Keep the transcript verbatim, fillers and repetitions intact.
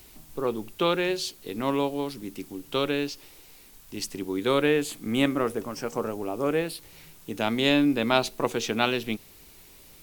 productores, enólogos, viticultores, distribuidores, miembros de consejos reguladores y también demás profesionales vinculados.